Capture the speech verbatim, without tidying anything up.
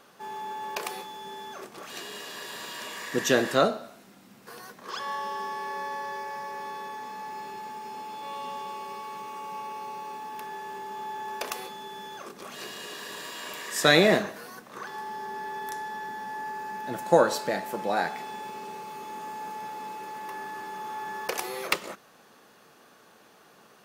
Magenta, cyan, and of course back for black.